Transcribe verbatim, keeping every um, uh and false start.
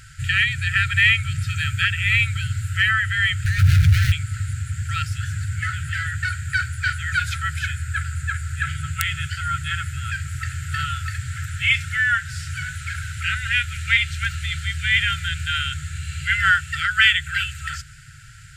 Okay, they have an angle to them. That angle, very, very important in the learning process as part of their, their description in the way that they're identified. Um, these birds, I don't have the weights with me. We weighed them and uh, we were, our rate of growth was